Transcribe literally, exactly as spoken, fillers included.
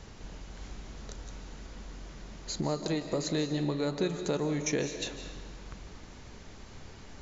смотреть последний богатырь вторую часть